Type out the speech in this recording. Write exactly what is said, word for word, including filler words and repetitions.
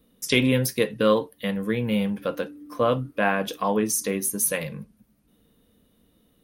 Stadiums get built and renamed but the club badge always stays the same.